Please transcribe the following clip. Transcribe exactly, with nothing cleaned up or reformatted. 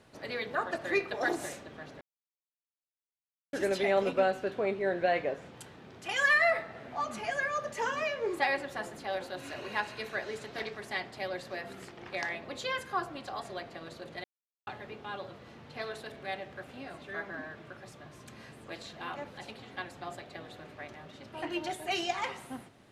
Not the prequels. The first three. The first three. You're going to be on the bus between here and Vegas. Taylor! Oh, Taylor all the time! Cyrus obsessed with Taylor Swift, so we have to give her at least a thirty percent Taylor Swift airing, which she has caused me to also like Taylor Swift. And I bought her a big bottle of Taylor Swift branded perfume for her for Christmas, which um, I think she kind of smells like Taylor Swift right now. She's Maybe just say yes!